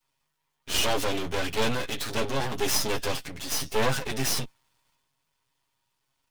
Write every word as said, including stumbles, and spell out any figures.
Jean van Obergen est tout d'abord un dessinateur publicitaire et dessinateur.